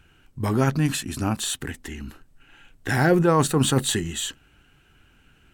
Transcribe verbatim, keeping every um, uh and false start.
Bagātnieks iznācis pretīm. Tēvdēls tam sacījis: